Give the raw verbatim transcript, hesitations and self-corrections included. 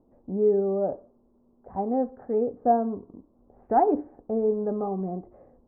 You kind of create some strife in the moment